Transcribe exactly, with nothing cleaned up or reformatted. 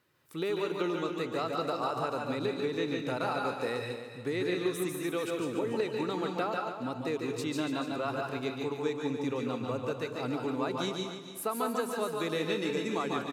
ಫ್ಲೇವರ್ಗಳು ಮತ್ತೆ ಗಾತ್ರದ ಆಧಾರದ ಮೇಲೆ ಬೆಲೆ ನಿರ್ಧಾರ ಆಗತ್ತೆ. ಬೇರೆಲ್ಲೂ ಸಿಗದಿರೋಷ್ಟು ಒಳ್ಳೆ ಗುಣಮಟ್ಟ ಮತ್ತೆ ರುಚಿನ ನಮ್ಮ ಗ್ರಾಹಕರಿಗೆ ಕೊಡಬೇಕು ಅಂತಿರೋ ನಮ್ಮ ಬದ್ಧತೆಗೆ ಅನುಗುಣವಾಗಿ ಸಮಂಜಸವಾದ ಬೆಲೆನೇ ನಿಗದಿ ಮಾಡಿ